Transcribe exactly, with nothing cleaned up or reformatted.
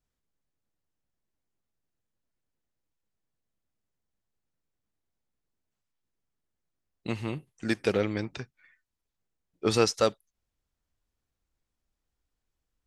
Ujú, literalmente. O sea, está,